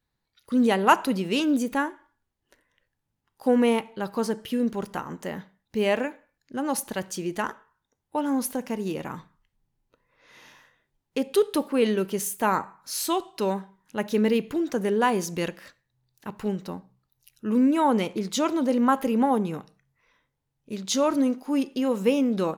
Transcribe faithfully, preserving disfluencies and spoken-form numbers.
Quindi all'atto di vendita come la cosa più importante per la nostra attività o la nostra carriera. E tutto quello che sta sotto la chiamerei punta dell'iceberg, appunto, l'unione, il giorno del matrimonio, il giorno in cui io vendo